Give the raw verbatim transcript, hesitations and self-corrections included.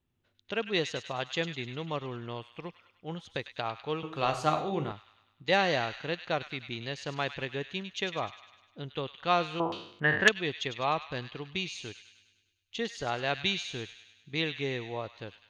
Trebuie să facem din numărul nostru un spectacol clasa unu. De aia cred că ar fi bine să mai pregătim ceva. În tot cazul, ne trebuie ceva pentru bisuri. Ce-s alea bisuri? Bill Gatewater.